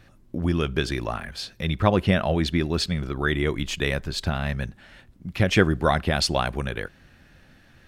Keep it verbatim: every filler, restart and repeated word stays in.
we live busy lives, and you probably can't always be listening to the radio each day at this time and catch every broadcast live when it airs.